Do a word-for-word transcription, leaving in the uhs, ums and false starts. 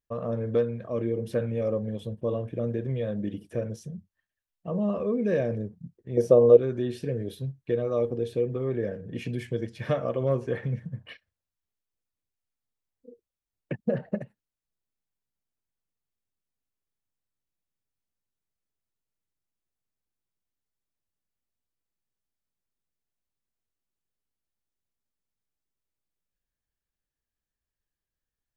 Hani ben arıyorum sen niye aramıyorsun falan filan dedim yani bir iki tanesini. Ama öyle yani. İnsanları değiştiremiyorsun. Genelde arkadaşlarım da öyle yani. İşi düşmedikçe aramaz yani.